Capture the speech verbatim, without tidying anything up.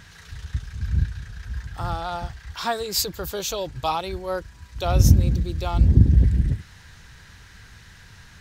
Uh, highly superficial body work does need to be done.